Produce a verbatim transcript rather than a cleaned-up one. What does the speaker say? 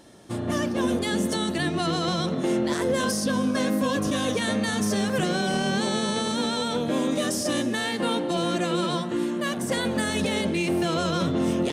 Χιόνια στο κρεμό, να λιώσω με φωτιά για να σε βρω. Για σένα εγώ μπορώ να ξαναγεννηθώ.